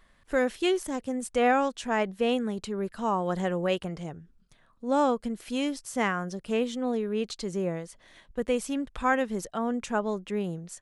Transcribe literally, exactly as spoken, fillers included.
For a few seconds, Daryl tried vainly to recall what had awakened him. Low, confused sounds occasionally reached his ears, but they seemed part of his own troubled dreams.